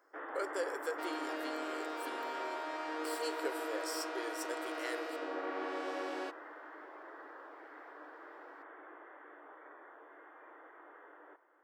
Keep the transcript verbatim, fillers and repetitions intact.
But the, the, the, the, the peak of this is at the end.